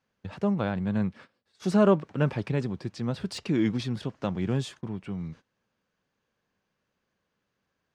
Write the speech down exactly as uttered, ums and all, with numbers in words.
하던가요? 아니면은 수사로는 밝혀내지 못했지만 솔직히 의구심스럽다 뭐 이런 식으로 좀